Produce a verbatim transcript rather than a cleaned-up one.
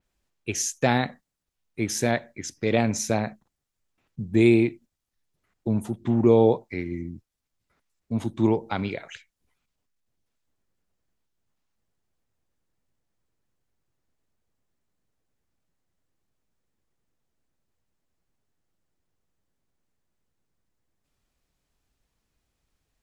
está esa esperanza de un futuro, eh, un futuro amigable.